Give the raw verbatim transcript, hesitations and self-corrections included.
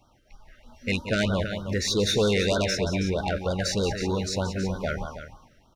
El Cano, deseoso de llegar a Sevilla, apenas se detuvo en St. Lucar.